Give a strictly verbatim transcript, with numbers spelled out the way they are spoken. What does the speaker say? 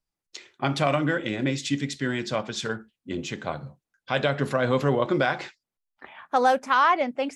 I'm Todd Unger, A M A's Chief Experience Officer in Chicago. Hi, Doctor Fryhofer, welcome back. Hello, Todd, and thanks